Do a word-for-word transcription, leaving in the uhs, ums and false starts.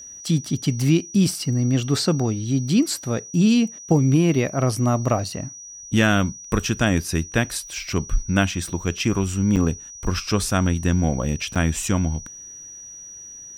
эти две истины между собой, единство і по мірі разнообразия. Я прочитаю цей текст, щоб наші слухачі розуміли, про що саме йде мова. Я читаю з сьомого.